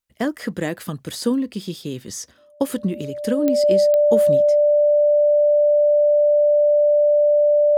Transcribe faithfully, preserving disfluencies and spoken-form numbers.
elk gebruik van persoonlijke gegevens, of het nu elektronisch is of niet.